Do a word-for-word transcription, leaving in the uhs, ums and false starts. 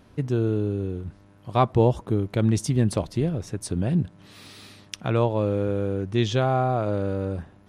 de rapport que, qu'Amnesty vient de sortir cette semaine. Alors euh, déjà, euh,